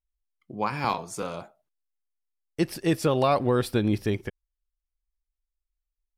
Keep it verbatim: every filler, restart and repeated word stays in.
Wowza. It's it's a lot worse than you think.